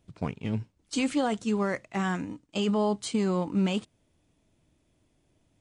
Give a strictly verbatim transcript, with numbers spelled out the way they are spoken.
point you. Do you feel like you were um, able to make